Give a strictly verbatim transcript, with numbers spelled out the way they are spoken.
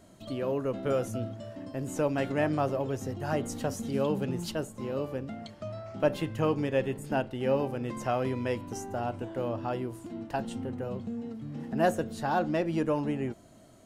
the older person. And so my grandmother always said, ah, it's just the oven, it's just the oven. But she told me that it's not the oven, it's how you make the starter dough, how you touch the dough. And as a child, maybe you don't really